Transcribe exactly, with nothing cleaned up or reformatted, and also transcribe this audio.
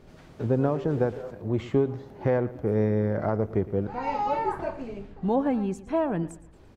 The notion that we should help uh, other people. Mohayyi's parents